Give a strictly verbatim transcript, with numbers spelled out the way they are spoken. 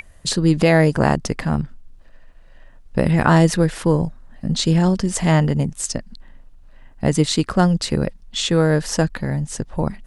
She'll be very glad to come. But her eyes were full, and she held his hand an instant, as if she clung to it, sure of succor and support.